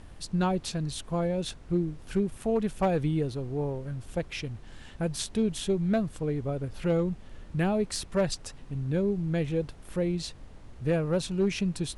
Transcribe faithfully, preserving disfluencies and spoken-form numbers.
His knights and squires, who, through forty-five years of war and faction, had stood so manfully by the throne, now expressed in no measured phrase their resolution to